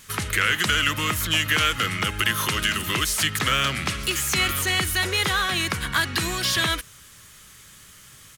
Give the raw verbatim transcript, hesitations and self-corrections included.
Когда любовь негаданно приходит в гости к нам, и сердце замирает, а душа